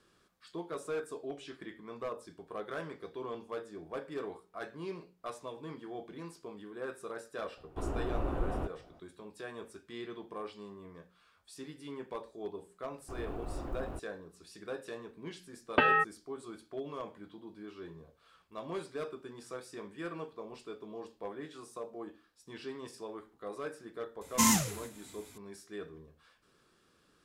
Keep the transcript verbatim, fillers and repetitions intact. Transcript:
Что касается общих рекомендаций по программе, которую он вводил. Во-первых, одним основным его принципом является растяжка, постоянная растяжка. То есть он тянется перед упражнениями, в середине подходов, в конце он всегда тянется, всегда тянет мышцы и старается использовать полную амплитуду движения. На мой взгляд, это не совсем верно, потому что это может повлечь за собой снижение силовых показателей, как показывают многие собственные исследования.